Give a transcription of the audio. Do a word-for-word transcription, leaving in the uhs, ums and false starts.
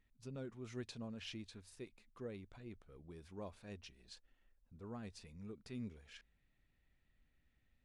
The note was written on a sheet of thick grey paper with rough edges, and the writing looked English.